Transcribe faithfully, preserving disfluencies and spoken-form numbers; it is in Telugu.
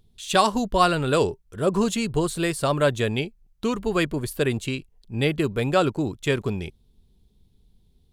షాహు పాలనలో రఘోజీ భోసలే సామ్రాజ్యాన్ని తూర్పు వైపు విస్తరించి నేటి బెంగాల్కు చేరుకుంది.